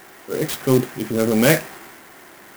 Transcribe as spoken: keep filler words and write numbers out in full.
or Xcode if you have a Mac.